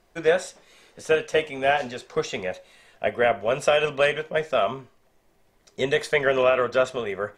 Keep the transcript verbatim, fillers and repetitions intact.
do this, instead of taking that and just pushing it, I grab one side of the blade with my thumb, index finger on the lateral adjustment lever,